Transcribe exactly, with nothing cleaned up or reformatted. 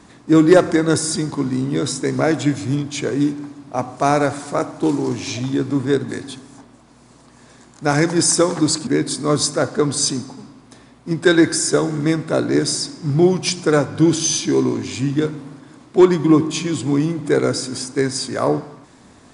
Eu li apenas cinco linhas, tem mais de vinte aí, a parafatologia do verbete. Na remissão dos verbetes, nós destacamos cinco. Intelecção, mentalez, multitraduciologia, poliglotismo interassistencial,